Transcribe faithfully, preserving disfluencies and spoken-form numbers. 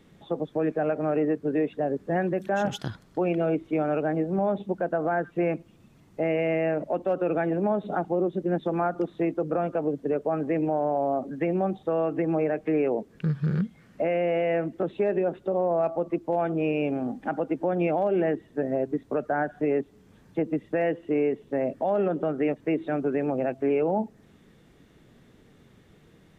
Όπως πολύ καλά γνωρίζετε, το δύο χιλιάδες έντεκα, Σωστά. που είναι ο ισχύων οργανισμός, που κατά βάση ε, ο τότε οργανισμός αφορούσε την ενσωμάτωση των πρώην καποδιστριακών δήμων στο Δήμο Ηρακλείου. Mm-hmm. Ε, το σχέδιο αυτό αποτυπώνει, αποτυπώνει όλες ε, τις προτάσεις και τις θέσεις ε, όλων των διευθύνσεων του Δήμου Ηρακλείου.